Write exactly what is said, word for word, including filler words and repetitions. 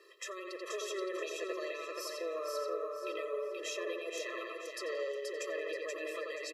trying to push through and make the plans or, you know, shutting it down to, to try to get ready for next